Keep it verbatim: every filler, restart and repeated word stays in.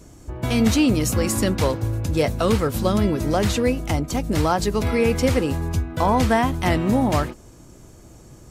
Ingeniously simple, yet overflowing with luxury and technological creativity. All that and more